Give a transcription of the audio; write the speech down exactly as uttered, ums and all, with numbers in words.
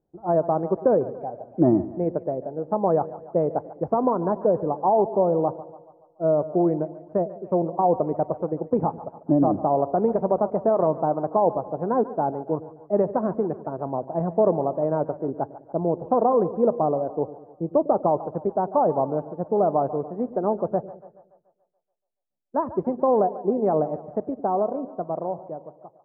ajetaan niin kuin töihin käytännössä. Niin. Niitä teitä, niitä samoja teitä ja saman näköisillä autoilla ö, kuin se sun auto, mikä tuossa niin kuin pihassa niin, saattaa niin. olla. Tai minkä sä voit hakea seuraavan päivänä kaupasta. Se näyttää niin kuin edes vähän sinne päin samalta. Eihän formulat ei näytä siltä ja muuta. Se on rallin kilpailuetu, niin tota kautta se pitää kaivaa myöskin se tulevaisuus. Ja sitten onko se... Lähtisin tolle linjalle, että se pitää olla riittävän rohkea, koska